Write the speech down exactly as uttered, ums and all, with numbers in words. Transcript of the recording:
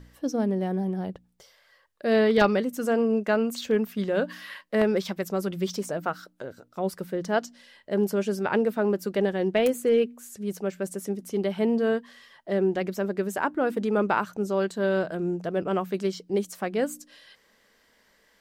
für so eine Lerneinheit? Äh, ja, um ehrlich zu sein, ganz schön viele. Ähm, ich habe jetzt mal so die wichtigsten einfach äh, rausgefiltert. Ähm, zum Beispiel sind wir angefangen mit so generellen Basics, wie zum Beispiel das Desinfizieren der Hände. Ähm, da gibt es einfach gewisse Abläufe, die man beachten sollte, ähm, damit man auch wirklich nichts vergisst.